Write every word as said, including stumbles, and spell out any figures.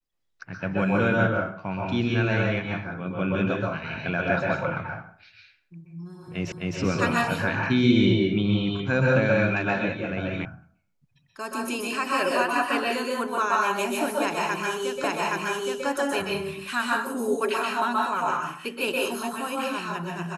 อาจจะบ่นด้วยแบบของกินอะไรเงี้ยครับบ่นเรื่องดอกไม้ก็แล้วแต่คนครับในในส่วนของสถานที่มีเพิ่มเติมรายละเอียดอะไรอย่างเงี้ยก็จริงๆถ้าเกิดว่าถ้าเป็นเรื่องคนวาอะไรเงี้ยส่วนใหญ่ทางนี้ใหญ่ทางนี้ก็จะเป็นทางครูประทำมากกว่าเด็กๆเขาไม่ค่อยทำกันนะคะ